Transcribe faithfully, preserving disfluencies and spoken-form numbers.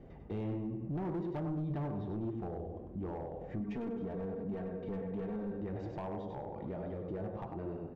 And nowadays one knee down is only for your future the other the other the other the other, the other spouse or your, your the other partner.